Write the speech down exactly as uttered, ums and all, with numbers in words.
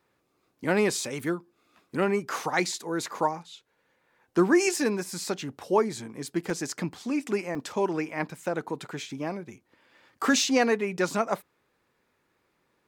You don't need a savior. You don't need Christ or his cross. The reason this is such a poison is because it's completely and totally antithetical to Christianity. Christianity does not